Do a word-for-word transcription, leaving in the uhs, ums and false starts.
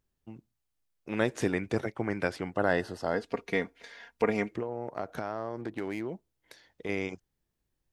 una excelente recomendación para eso, ¿sabes? Porque, por ejemplo, acá donde yo vivo, eh,